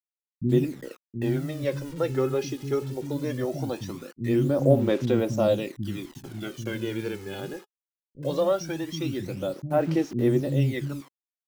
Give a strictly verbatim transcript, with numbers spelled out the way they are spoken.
Benim evimin yakınında Gölbaşı İlköğretim Okulu diye bir okul açıldı. Evime on metre vesaire gibi söyleyebilirim yani. O zaman şöyle bir şey getirdiler. Herkes evine en yakın